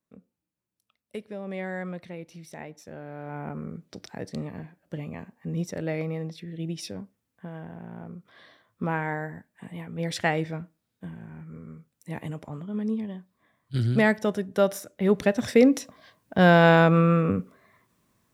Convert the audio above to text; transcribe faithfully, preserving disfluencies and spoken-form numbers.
Ik wil meer mijn creativiteit uh, tot uiting uh, brengen. En niet alleen in het juridische, uh, maar uh, ja, meer schrijven. Uh, ja, en op andere manieren. Mm-hmm. Ik merk dat ik dat heel prettig vind. Um,